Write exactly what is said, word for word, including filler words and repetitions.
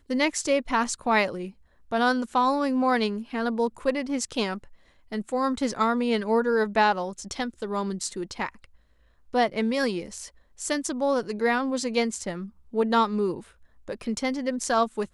The next day passed quietly, but on the following morning Hannibal quitted his camp and formed his army in order of battle to tempt the Romans to attack. But Aemilius, sensible that the ground was against him, would not move, but contented himself with